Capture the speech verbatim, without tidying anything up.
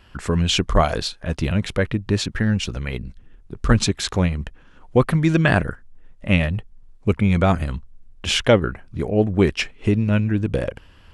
From his surprise at the unexpected disappearance of the maiden, the prince exclaimed, "What can be the matter?" and, looking about him, discovered the old witch hidden under the bed.